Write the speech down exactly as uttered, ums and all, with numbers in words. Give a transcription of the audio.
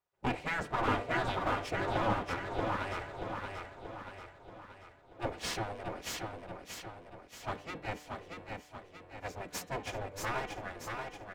But here's what I, here's what I, here's what I, here's what I, let me show you, let me show you, let me show you, let me show you. Forgiveness, forgiveness, forgiveness, as an extension of my dream, my dream.